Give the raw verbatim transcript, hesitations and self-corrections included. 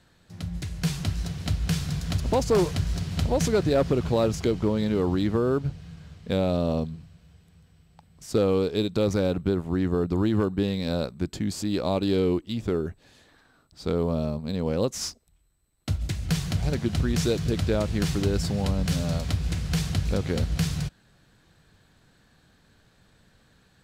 I've also, I've also got the output of Kaleidoscope going into a reverb. Um, so it, it does add a bit of reverb. The reverb being uh, the two C Audio Ether. So um, anyway, let's... I had a good preset picked out here for this one. Uh, okay.